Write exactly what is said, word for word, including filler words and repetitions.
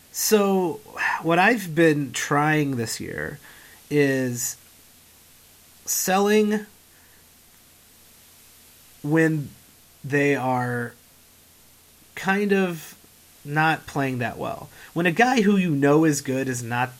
So what I've been trying this year is selling when they are kind of not playing that well. When a guy who you know is good is not